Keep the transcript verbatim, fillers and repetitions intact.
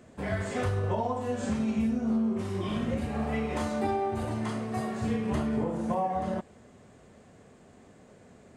Oh, to see you